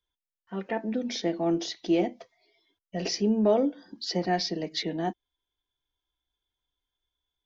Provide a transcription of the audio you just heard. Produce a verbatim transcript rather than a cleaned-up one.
Al cap d'uns segons quiet, el símbol serà seleccionat.